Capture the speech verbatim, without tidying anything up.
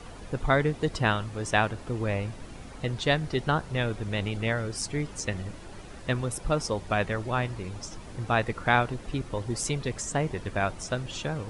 The part of the town was out of the way, and Jem did not know the many narrow streets in it, and was puzzled by their windings, and by the crowd of people who seemed excited about some show.